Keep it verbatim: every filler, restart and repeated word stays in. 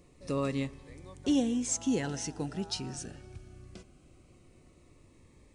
Vitória, e eis que ela se concretiza.